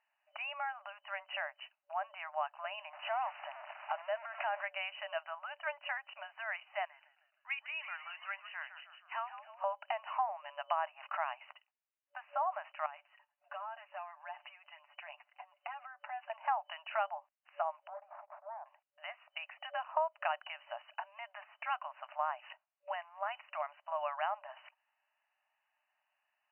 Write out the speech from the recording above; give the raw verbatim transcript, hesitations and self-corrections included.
Redeemer Lutheran Church, One Deer Walk Lane in Charleston, a member congregation of the Lutheran Church Missouri Synod. Redeemer Lutheran Church, help, hope, and home in the body of Christ. The psalmist writes, God is our refuge and strength, an ever-present help in trouble. Psalm forty-six one. This speaks to the hope God gives us amid the struggles of life when life storms blow around us.